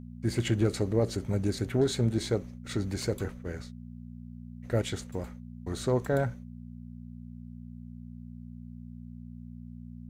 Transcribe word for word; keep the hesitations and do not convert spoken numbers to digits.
тысяча девятьсот двадцать на десять восемьдесят, шестьдесят эф пи эс. Качество высокое.